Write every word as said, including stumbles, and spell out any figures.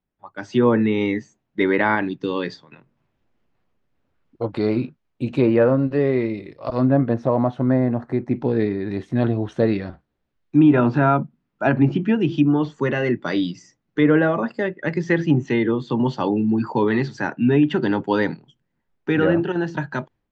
vacaciones de verano y todo eso, ¿no? Ok. ¿Y qué? ¿Y a dónde, a dónde han pensado más o menos qué tipo de destino les gustaría? Mira, o sea, al principio dijimos fuera del país, pero la verdad es que hay, hay que ser sinceros, somos aún muy jóvenes, o sea, no he dicho que no podemos, pero Ya. dentro de nuestras capacidades